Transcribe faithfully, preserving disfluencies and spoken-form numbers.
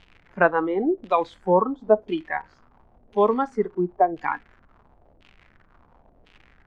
Fredament dels forns de frites. Forma circuit tancat.